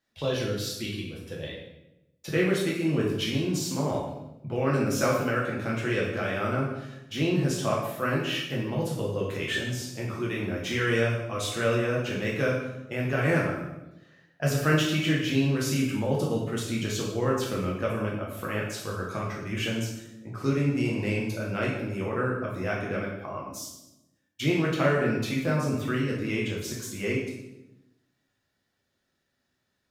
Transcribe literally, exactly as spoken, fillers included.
Pleasure speaking with today. Today we're speaking with Jean Small. Born in the South American country of Guyana, Jean has taught French in multiple locations, including Nigeria, Australia, Jamaica, and Guyana. As a French teacher, Jean received multiple prestigious awards from the government of France for her contributions, including being named a Knight in the Order of the Academic Palms. Jean retired in two thousand three at the age of sixty-eight.